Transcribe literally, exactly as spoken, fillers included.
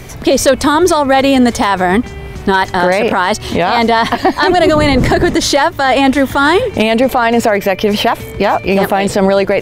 Okay, so Tom's already in the tavern. Not uh, surprised. Yeah. And uh, I'm going to go in and cook with the chef, uh, Andrew Fine. Andrew Fine is our executive chef. Yeah, you can Can't find wait. some really great